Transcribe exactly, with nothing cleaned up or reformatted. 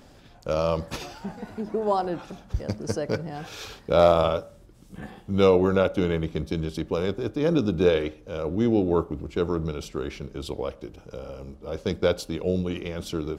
Um, you wanted to get the second half. Uh, no, we're not doing any contingency planning. At, at the end of the day, uh, we will work with whichever administration is elected. Um, I think that's the only answer that